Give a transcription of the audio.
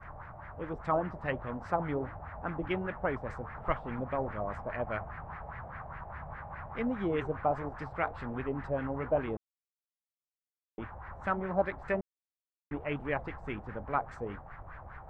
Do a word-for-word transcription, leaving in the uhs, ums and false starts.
It was time to take on Samuel and begin the process of crushing the Bulgars forever. In the years of Basil's distraction with internal rebellion, Samuel had extended the Adriatic Sea to the Black Sea.